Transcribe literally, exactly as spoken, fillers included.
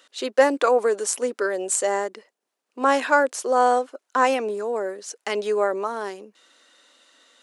She bent over the sleeper and said, "My heart's love, I am yours, and you are mine.